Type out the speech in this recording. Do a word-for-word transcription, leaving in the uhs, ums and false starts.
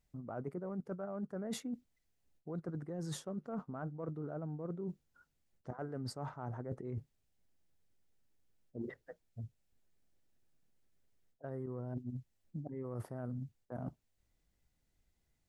بعد كده وانت بقى وانت ماشي، وانت بتجهز الشنطة معاك برضو القلم برضو، تعلم صح على الحاجات ايه اللي انت. ايوه، ايوه فعلا فعلا.